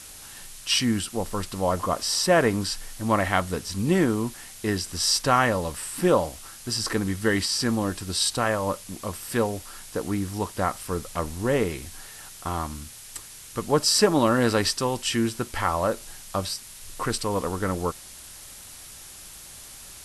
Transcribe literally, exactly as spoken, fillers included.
choose, well, first of all, I've got settings, and what I have that's new is the style of fill. This is going to be very similar to the style of fill that we've looked at for array. Um, but what's similar is I still choose the palette of crystal that we're going to work